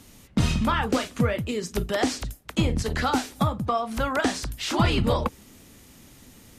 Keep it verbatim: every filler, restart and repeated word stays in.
My white bread is the best. It's a cut above the rest. Schwebel.